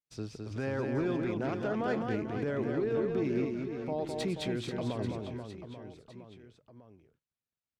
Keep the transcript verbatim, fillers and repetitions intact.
There will be, not there might be, there will be false teachers among you.